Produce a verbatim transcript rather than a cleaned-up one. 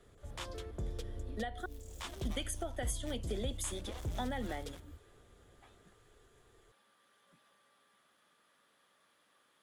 La principale d'exportation était Leipzig, en Allemagne.